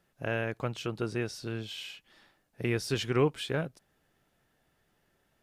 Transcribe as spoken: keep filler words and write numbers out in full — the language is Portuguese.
uh, quando te juntas a esses, a esses grupos, yeah.